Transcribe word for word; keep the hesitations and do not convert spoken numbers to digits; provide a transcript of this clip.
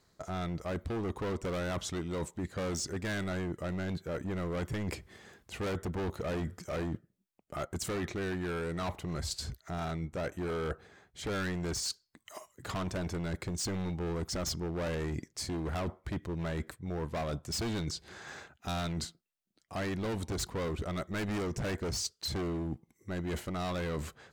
And I pulled a quote that I absolutely love because, again, I, I meant, uh, you know, I think throughout the book, I, I, uh, it's very clear you're an optimist and that you're sharing this content in a consumable, accessible way to help people make more valid decisions. And I love this quote, and maybe you'll take us to maybe a finale of